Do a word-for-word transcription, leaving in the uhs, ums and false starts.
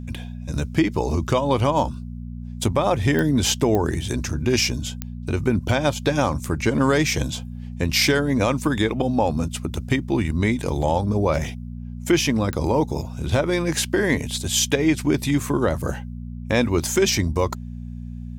and the people who call it home. It's about hearing the stories and traditions that have been passed down for generations and sharing unforgettable moments with the people you meet along the way. Fishing like a local is having an experience that stays with you forever. And with FishingBook,